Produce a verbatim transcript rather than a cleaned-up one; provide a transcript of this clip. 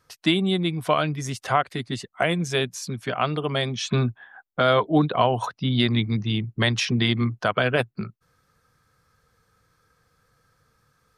denjenigen vor allem, die sich tagtäglich einsetzen für andere Menschen äh, und auch diejenigen, die Menschenleben dabei retten.